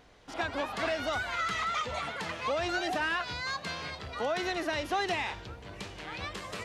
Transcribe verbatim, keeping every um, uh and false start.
これぞ小泉さん小泉さん急いで